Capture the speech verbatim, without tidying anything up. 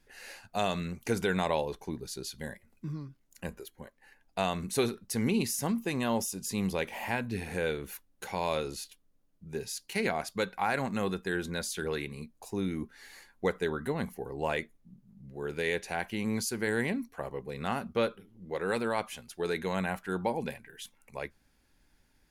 Um, because they're not all as clueless as Severian mm-hmm. at this point. Um, so to me, something else, it seems like, had to have caused this chaos, but I don't know that there's necessarily any clue what they were going for. Like, were they attacking Severian? Probably not. But what are other options? Were they going after Baldanders? Like,